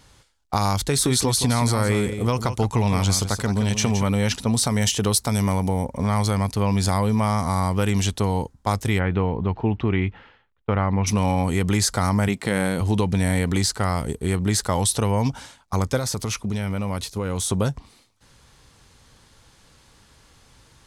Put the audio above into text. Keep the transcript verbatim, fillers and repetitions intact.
A v tej súvislosti naozaj veľká poklona, že sa takému niečomu venuješ. K tomu sa mi ešte dostaneme, lebo naozaj ma to veľmi zaujíma a verím, že to patrí aj do, do kultúry, ktorá možno je blízka Amerike, hudobne je blízka, je blízka ostrovom. Ale teraz sa trošku budeme venovať tvojej osobe.